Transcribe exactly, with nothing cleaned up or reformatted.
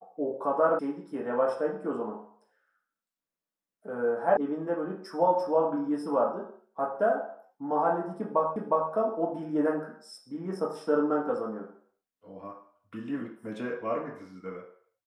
o kadar şeydi ki, revaçtaydı ki o zaman. Ee, her evinde böyle çuval çuval bilyesi vardı. Hatta mahalledeki bak- bakkal o bilyeden, bilye satışlarından kazanıyordu. Oha. Bilye ütmece var mıydı sizde de?